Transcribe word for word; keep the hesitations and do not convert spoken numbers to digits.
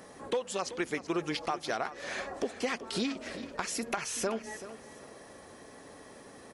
todas as prefeituras do estado do Ceará, porque aqui a citação